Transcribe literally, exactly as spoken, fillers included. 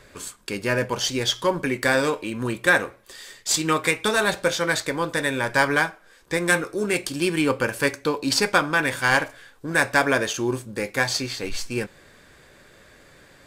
que ya de por sí es complicado y muy caro, sino que todas las personas que monten en la tabla tengan un equilibrio perfecto y sepan manejar una tabla de surf de casi seiscientos.